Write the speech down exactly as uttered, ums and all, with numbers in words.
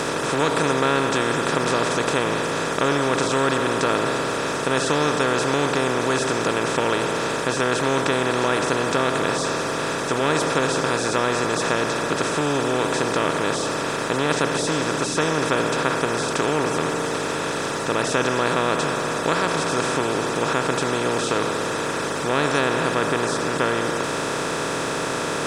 For what can the man do who comes after the king? Only what has already been done. Then I saw that there is more gain in wisdom than in folly, as there is more gain in light than in darkness. The wise person has his eyes in his head, but the fool walks in darkness. And yet I perceive that the same event happens to all of them. Then I said in my heart, what happens to the fool will happen to me also. Why then have I been very